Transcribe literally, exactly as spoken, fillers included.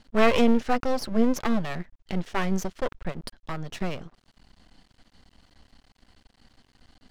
wherein Freckles wins honor and finds a footprint on the trail.